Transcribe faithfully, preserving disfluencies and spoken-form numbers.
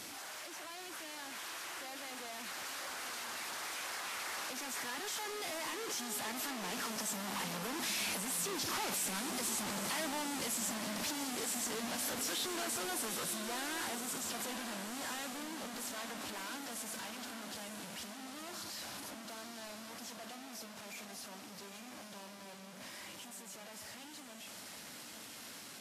Ich freue mich sehr, sehr, sehr, sehr. Ich habe es gerade schon äh, angeteased. Anfang Mai kommt das neue Album. Es ist ziemlich kurz, ne? Ist es ein Album? Ist es ein E P? Ist es irgendwas dazwischen? Was soll das? Ist es? Ja, also es ist tatsächlich ein Mini-Album und es war geplant, dass es eigentlich nur eine kleine E P wird. Und dann ähm, hatte ich aber dann so ein paar schöne Song-Ideen und dann ähm, hieß es ja, das könnte man schon.